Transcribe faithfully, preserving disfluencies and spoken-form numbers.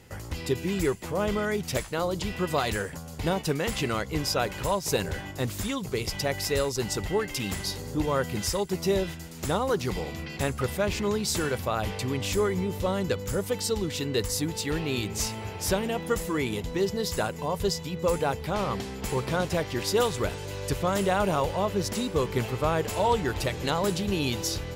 to be your primary technology provider. Not to mention our inside call center and field-based tech sales and support teams who are consultative, knowledgeable, and professionally certified to ensure you find the perfect solution that suits your needs. Sign up for free at business dot office depot dot com or contact your sales rep to find out how Office Depot can provide all your technology needs.